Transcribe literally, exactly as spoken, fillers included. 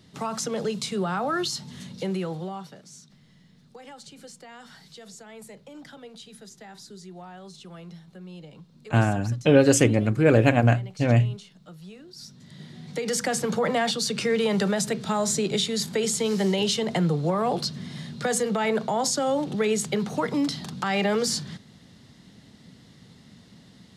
Approximately two hours in the Oval Office. White House Chief of Staff Jeff Zients and incoming Chief of Staff Susie Wiles joined the meeting. อ่าเราจะเซ็นกันเพื่ออะไรทั้งนั้นน่ะใช่ไหม They discussed important national security and domestic policy issues facing the nation and the world. President Biden also raised important items